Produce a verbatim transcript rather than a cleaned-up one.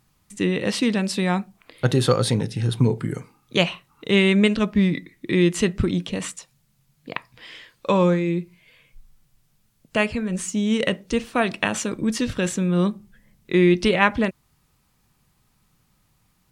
asylansøgere. Og det er så også en af de her små byer? Ja, øh, mindre by øh, tæt på Ikast. Ja. Og øh, der kan man sige, at det folk er så utilfredse med, øh, det er blandt